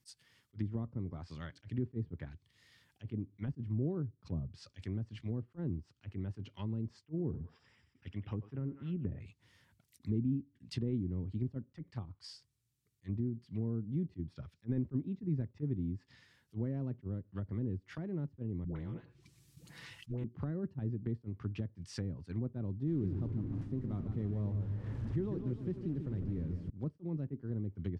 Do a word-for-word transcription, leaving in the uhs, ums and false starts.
with these rock climbing classes. All right, I can do a Facebook ad. I can message more clubs. I can message more friends. I can message online stores. I can post it on eBay. Maybe today, you know, he can start TikToks and do more YouTube stuff. And then from each of these activities, the way I like to re- recommend is try to not spend any money on it. And prioritize it based on projected sales. And what that'll do is help you think about, okay, well, here's all, there's fifteen different ideas. What's the ones I think are going to make the biggest